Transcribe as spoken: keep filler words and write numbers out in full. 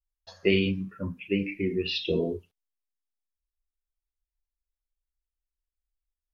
been completely restored.